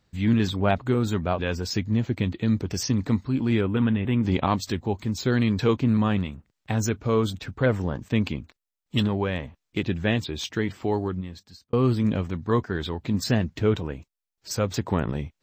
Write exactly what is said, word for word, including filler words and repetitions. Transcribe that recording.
Uniswap goes about as a significant impetus in completely eliminating the obstacle concerning token mining, as opposed to prevalent thinking. In a way, it advances straightforwardness, disposing of the brokers or consent totally. Subsequently,